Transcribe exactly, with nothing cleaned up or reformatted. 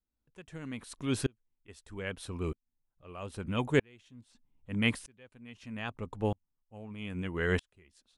The term exclusive is too absolute, allows of no gradations, and makes the definition applicable only in the rarest cases.